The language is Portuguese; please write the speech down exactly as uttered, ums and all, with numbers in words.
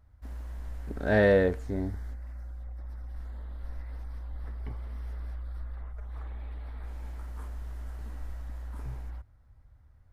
É, que.